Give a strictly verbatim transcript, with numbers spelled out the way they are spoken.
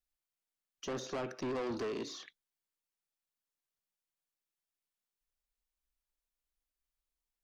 just like the old days.